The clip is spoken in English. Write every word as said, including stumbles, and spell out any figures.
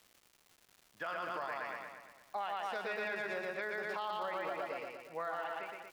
Done with Brian. All right, so then there's the, there's the Tom Brady update, where I think